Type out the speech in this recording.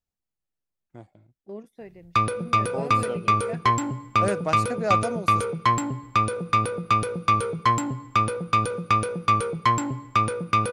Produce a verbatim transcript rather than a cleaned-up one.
Hı hı. Doğru söylemişim. Bilmiyorum, bana Doğru da öyle söylüyorsun. geliyor. Evet, başka bir adam olsa